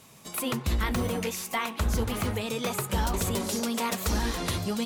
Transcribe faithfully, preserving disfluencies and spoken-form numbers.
See, I know they wish time, so if you ready, let's go. See, you ain't got a front, you ain't